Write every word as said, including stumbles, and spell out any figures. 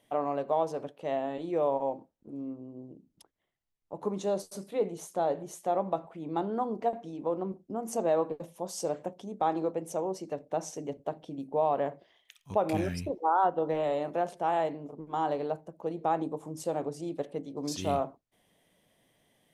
cambiarono le cose perché io mh, ho cominciato a soffrire di sta, di sta roba qui, ma non capivo, non, non sapevo che fossero attacchi di panico, pensavo si trattasse di attacchi di cuore. Poi mi Ok. hanno spiegato che in realtà è normale che l'attacco di panico funziona così perché ti Sì. comincia